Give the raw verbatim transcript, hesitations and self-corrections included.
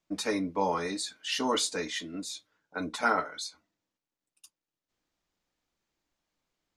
contain buoys, shore stations and towers.